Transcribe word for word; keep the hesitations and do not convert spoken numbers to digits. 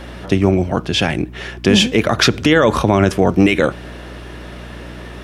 de jongen hoort te zijn. Dus mm-hmm. ik accepteer ook gewoon het woord nigger.